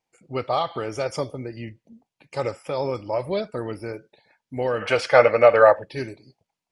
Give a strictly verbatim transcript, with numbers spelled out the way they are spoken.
with opera, is that something that you kind of fell in love with, or was it more of just kind of another opportunity?